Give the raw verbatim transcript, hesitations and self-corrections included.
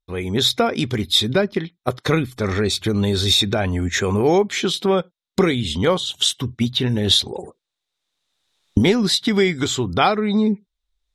свои места, и председатель, открыв торжественное заседание ученого общества, произнес вступительное слово. «Милостивые государыни